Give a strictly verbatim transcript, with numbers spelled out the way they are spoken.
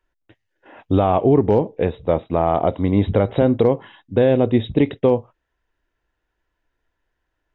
La urbo estas la administra centro de la distrikto